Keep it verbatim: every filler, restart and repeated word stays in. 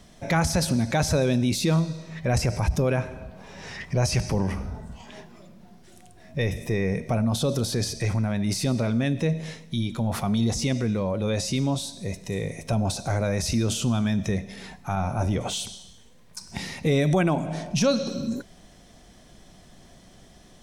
La casa es una casa de bendición. Gracias, pastora. Gracias por... Este, para nosotros es, es una bendición realmente, y como familia siempre lo, lo decimos, este, estamos agradecidos sumamente a, a Dios. Eh, bueno, yo